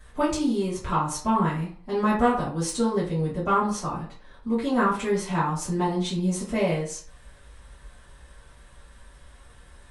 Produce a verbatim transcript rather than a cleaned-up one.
Twenty years passed by, and my brother was still living with the Barmecide, looking after his house and managing his affairs.